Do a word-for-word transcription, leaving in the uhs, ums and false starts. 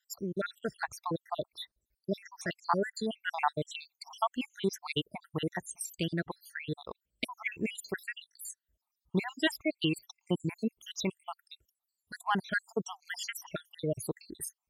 Lots of flexible approach, using psychology and biology to help you lose weight in a way that's sustainable for you. And great resources. Meal Just Cookies is a new kitchen cookbook with one hundred delicious healthy recipes.